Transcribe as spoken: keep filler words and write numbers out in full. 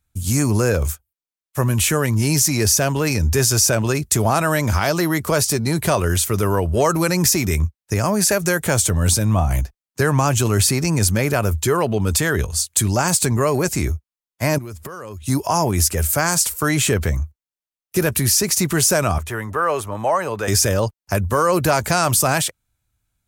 you live. From ensuring easy assembly and disassembly to honoring highly requested new colors for their award-winning seating, they always have their customers in mind. Their modular seating is made out of durable materials to last and grow with you. And with Burrow, you always get fast, free shipping. Get up to sixty percent off during Burrow's Memorial Day sale at burrow.com slash